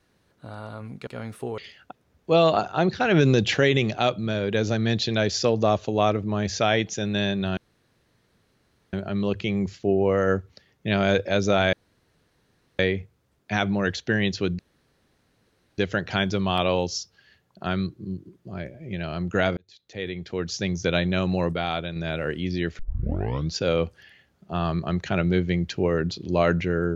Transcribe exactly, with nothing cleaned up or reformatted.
um, going forward? Well, I'm kind of in the trading up mode. As I mentioned, I sold off a lot of my sites, and then I'm, I'm looking for, you know, as I have more experience with different kinds of models, I'm, I, you know, I'm gravitating towards things that I know more about and that are easier for me. And so um, I'm kind of moving towards larger